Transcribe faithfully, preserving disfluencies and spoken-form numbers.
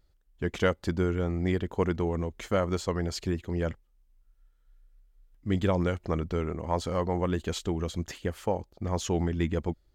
Jag kröp till dörren ner i korridoren och kvävdes av mina skrik om hjälp. Min granne öppnade dörren och hans ögon var lika stora som tefat när han såg mig ligga på